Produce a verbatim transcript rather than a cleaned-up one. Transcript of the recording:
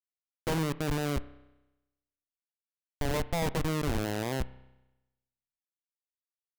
ก็มีแค่นั้นเพราะว่าพ่อก็ไม่อยู่แล้ว